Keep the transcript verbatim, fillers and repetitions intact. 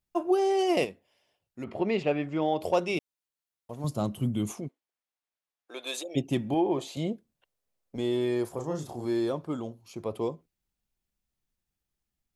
Ah ouais! Le premier je l'avais vu en trois D. Franchement, c'était un truc de fou. Le deuxième était beau aussi, mais franchement, j'ai trouvé un peu long. Je sais pas toi.